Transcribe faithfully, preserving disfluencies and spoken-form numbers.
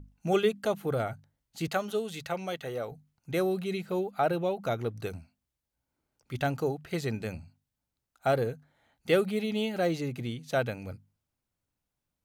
मलिक काफूरआ जिथामजौ जिथाम माइथायाव देवगिरीखौ आरोबाव गाग्लोबदों, बिथांखौ फेजेनदों, आरो देवगिरीनि रायजोगिरि जादों मोन।